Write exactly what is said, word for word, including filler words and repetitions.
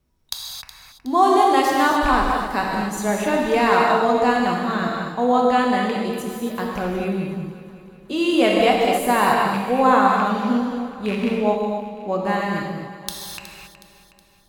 Mole National Park ka nsrahwɛbea a ɔwɔ Ghana ho a ɔwɔ Ghana ne etifi atɔre mu. Iyi yɛ bea kɛse a mboa a ho yɛ hu wɔ wɔ Ghana.